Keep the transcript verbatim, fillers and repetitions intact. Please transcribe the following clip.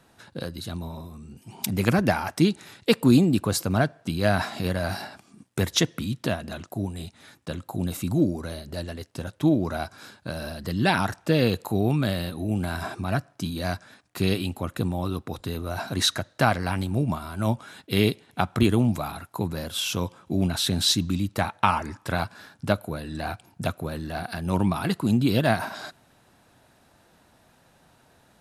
eh, diciamo degradati, e quindi questa malattia era percepita da, alcuni, da alcune figure della letteratura, eh, dell'arte, come una malattia che in qualche modo poteva riscattare l'animo umano e aprire un varco verso una sensibilità altra da quella, da quella normale. Quindi era